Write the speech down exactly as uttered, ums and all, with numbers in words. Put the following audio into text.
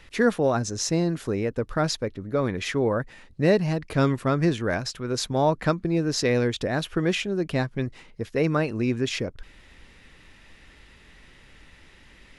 Cheerful as a sand flea at the prospect of going ashore, Ned had come from his rest with a small company of the sailors to ask permission of the captain if they might leave the ship.